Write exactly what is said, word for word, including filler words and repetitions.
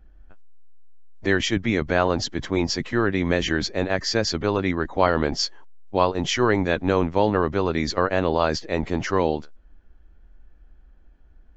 There should be a balance between security measures and accessibility requirements, while ensuring that known vulnerabilities are analyzed and controlled.